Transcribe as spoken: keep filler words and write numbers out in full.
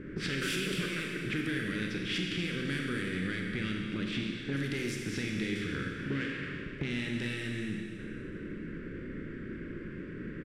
So she can't, you're very aware, that's she can't remember anything, right? Beyond, like, she, every day is the same day for her. Right. And then